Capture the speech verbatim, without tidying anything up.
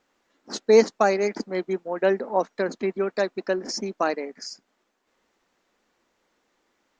Space pirates may be modeled after stereotypical sea pirates.